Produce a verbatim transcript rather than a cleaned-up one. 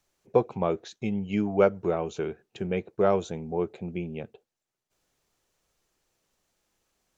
bookmarks in uWeb Browser to make browsing more convenient.